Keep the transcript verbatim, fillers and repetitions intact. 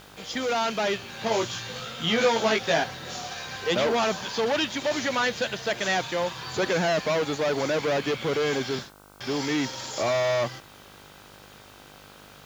Chewed on by Coach. You don't like that. And nope. you want to, so what did you, what was your mindset in the second half, Joe? Second half, I was just like, whenever I get put in, it's just do me. Uh,